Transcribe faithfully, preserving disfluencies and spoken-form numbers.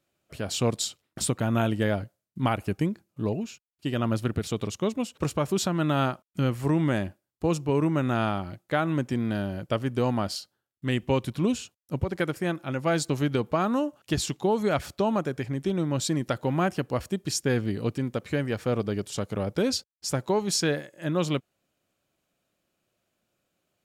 πια shorts στο κανάλι για marketing λόγους και για να μας βρει περισσότερος κόσμος. Προσπαθούσαμε να βρούμε πώς μπορούμε να κάνουμε την, τα βίντεό μας με υπότιτλους. Οπότε κατευθείαν ανεβάζεις το βίντεο πάνω και σου κόβει αυτόματα η τεχνητή νοημοσύνη τα κομμάτια που αυτή πιστεύει ότι είναι τα πιο ενδιαφέροντα για τους ακροατές. Στα κόβει σε ενός λεπτού.